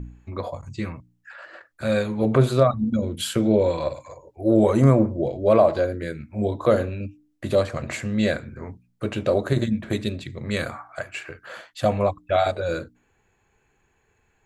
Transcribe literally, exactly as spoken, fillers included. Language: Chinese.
一个环境了。呃，我不知道你有没有吃过我，因为我我老家那边，我个人比较喜欢吃面，我不知道我可以给你推荐几个面啊来吃，像我们老家的。